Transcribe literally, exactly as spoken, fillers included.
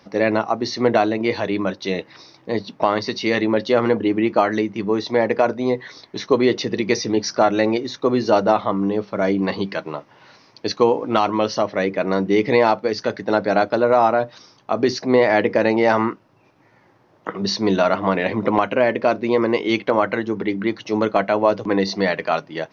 रहना। अब इसमें डालेंगे हरी मिर्चें, पाँच से छः हरी मिर्चें हमने बरी बरी काट ली थी वो इसमें ऐड कर दी हैं। इसको भी अच्छे तरीके से मिक्स कर लेंगे। इसको भी ज़्यादा हमने फ्राई नहीं करना, इसको नॉर्मल सा फ्राई करना। देख रहे हैं आपका इसका कितना प्यारा कलर आ रहा है। अब इसमें ऐड करेंगे हम बिस्मिल्लाह रहमान रहीम टमाटर ऐड कर दिए मैंने। एक टमाटर जो बरीक बरीक चुम्बर काटा हुआ तो मैंने इसमें ऐड कर दिया।